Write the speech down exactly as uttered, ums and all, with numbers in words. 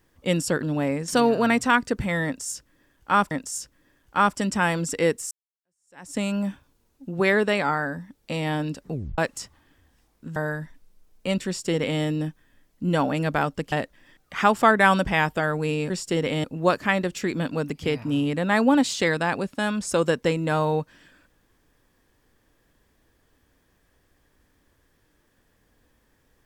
in certain ways. So yeah. when I talk to parents, often, oftentimes it's assessing where they are and what they're interested in knowing about the kid. How far down the path are we interested in? What kind of treatment would the kid yeah. need? And I want to share that with them so that they know